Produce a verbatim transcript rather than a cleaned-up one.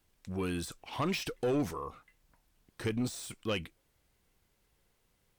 was hunched over, couldn't, like,